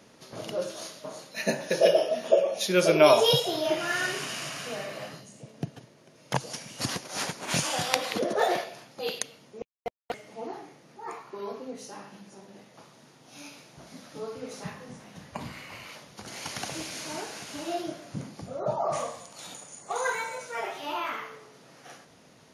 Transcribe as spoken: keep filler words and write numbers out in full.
She doesn't know. Did you see it, Mom? Hey, hold on. What? Go look at your stockings over there. Go look at your stockings. Okay.